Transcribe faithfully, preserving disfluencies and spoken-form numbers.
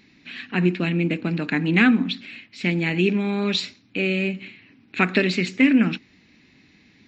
habitualmente cuando caminamos. Si añadimos eh, factores externos,